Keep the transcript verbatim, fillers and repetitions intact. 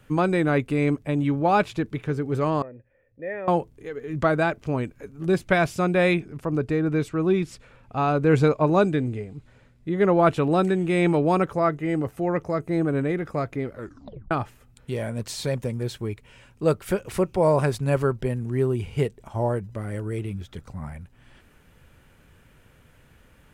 Monday night game, and you watched it because it was on. Now, by that point, this past Sunday, from the date of this release, uh, there's a, a London game. You're going to watch a London game, a one o'clock game, a four o'clock game, and an eight o'clock game. Enough. Yeah, and it's the same thing this week. Look, f- football has never been really hit hard by a ratings decline.